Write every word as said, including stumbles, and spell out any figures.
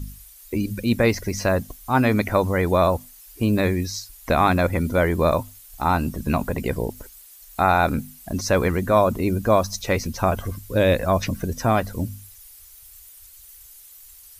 he, he basically said, I know Mikel very well. He knows that I know him very well, and they're not going to give up. Um, and so in regard, in regards to chasing title, uh, Arsenal for the title,